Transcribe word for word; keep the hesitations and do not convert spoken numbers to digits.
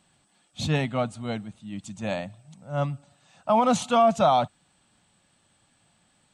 share God's word with you today. Um, I want to start out